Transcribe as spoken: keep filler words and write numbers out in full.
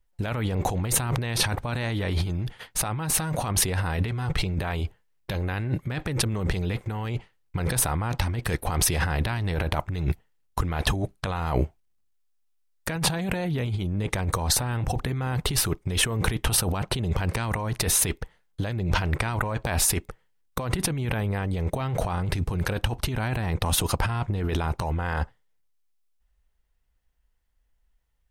และเรายังคงไม่ทราบแน่ชัดว่าแร่ใยหินสามารถสร้างความเสียหายได้มากเพียงใดดังนั้นแม้เป็นจำนวนเพียงเล็กน้อยมันก็สามารถทำให้เกิดความเสียหายได้ในระดับหนึ่งคุณมาทุกกล่าวการใช้แร่ใยหินในการก่อสร้างพบได้มากที่สุดในช่วงคริสตศตวรรษที่หนึ่งพันเก้าร้อยเจ็ดสิบและหนึ่งพันเก้าร้อยแปดสิบก่อนที่จะมีรายงานอย่างกว้างขวางถึงผลกระทบที่ร้ายแรงต่อสุขภาพในเวลาต่อมา